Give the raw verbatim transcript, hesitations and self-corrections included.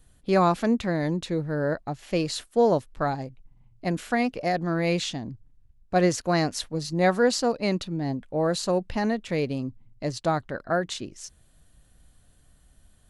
He often turned to her a face full of pride and frank admiration, but his glance was never so intimate or so penetrating as Doctor Archie's.